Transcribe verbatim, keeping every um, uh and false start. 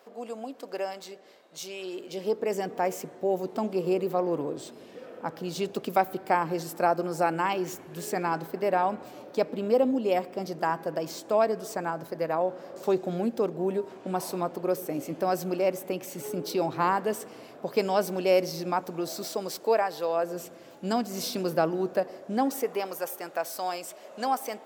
Orgulho muito grande de, de representar esse povo tão guerreiro e valoroso. Acredito que vai ficar registrado nos anais do Senado Federal que a primeira mulher candidata da história do Senado Federal foi, com muito orgulho, uma sul-mato-grossense. Então, as mulheres têm que se sentir honradas, porque nós, mulheres de Mato Grosso do Sul, somos corajosas, não desistimos da luta, não cedemos às tentações, não assentamos